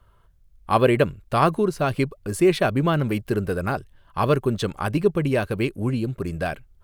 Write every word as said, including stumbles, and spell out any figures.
அவரிடம் தாகூர் சாஹிப் விசேஷ அபிமானம் வைத்திருந்ததனால் அவர் கொஞ்சம் அதிகப்படியாகவே ஊழியம் புரிந்தார்.